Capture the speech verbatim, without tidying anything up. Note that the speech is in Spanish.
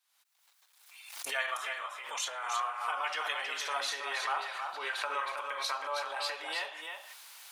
Ya imagino, imagino. O sea, además yo que me he visto la serie y demás, voy a estar todo el rato pensando en la serie